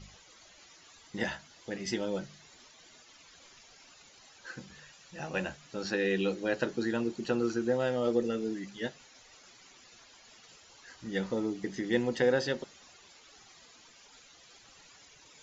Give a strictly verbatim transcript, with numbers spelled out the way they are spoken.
Ya, buenísimo, igual. Ya, buena. Entonces lo, voy a estar cocinando escuchando ese tema y me voy a acordar de ti, ¿ya? Ya, Joaco, que estés bien, muchas gracias.